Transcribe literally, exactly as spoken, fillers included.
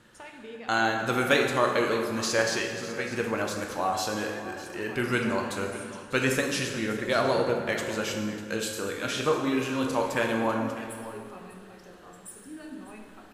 And they've invited her out of necessity, because they've invited everyone else in the class, and it, it'd be rude not to. But they think she's weird. They get a little bit of exposition as to, like, she's a bit weird, she doesn't really talk to anyone.